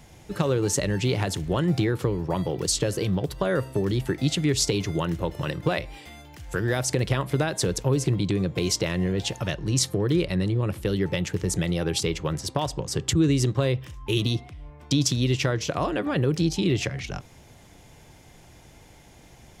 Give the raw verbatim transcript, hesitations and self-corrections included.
Colorless energy, it has one Deerful Rumble, which does a multiplier of forty for each of your stage one Pokemon in play. Farigiraf's going to count for that, so it's always going to be doing a base damage of at least forty, and then you want to fill your bench with as many other stage ones as possible. So two of these in play, eighty. D T E to charge it up. Oh, never mind, no D T E to charge it up.